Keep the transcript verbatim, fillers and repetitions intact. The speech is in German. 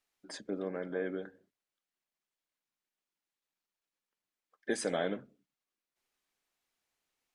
Zielperson ein Label? Ist in einem.